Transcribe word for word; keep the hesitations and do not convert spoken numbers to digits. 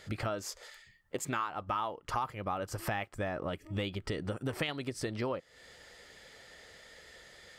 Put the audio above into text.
because it's not about talking about it. It's the fact that like they get to the, the family gets to enjoy it.